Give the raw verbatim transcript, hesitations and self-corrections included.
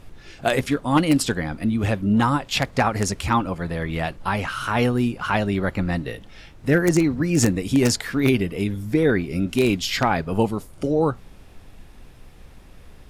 Uh, if you're on Instagram and you have not checked out his account over there yet, I highly, highly recommend it. There is a reason that he has created a very engaged tribe of over four